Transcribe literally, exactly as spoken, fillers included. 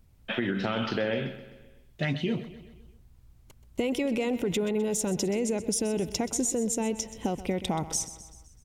For your time today. Thank you. Thank you again for joining us on today's episode of Texas Insight Healthcare Talks.